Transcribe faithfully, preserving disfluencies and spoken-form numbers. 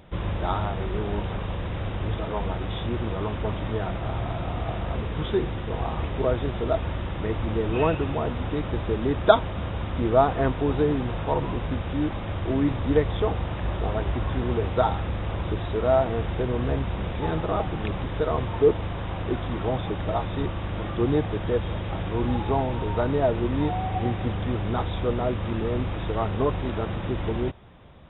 Là, et nous allons enrichir, nous allons continuer à, à le pousser, à encourager cela. Mais il est loin de moi l'idée que c'est l'État qui va imposer une forme de culture ou une direction dans la culture ou les arts. Ce sera un phénomène qui viendra de nos différents peuples et qui vont se tracer pour donner peut-être à l'horizon des années à venir une culture nationale guinéenne qui sera notre identité commune.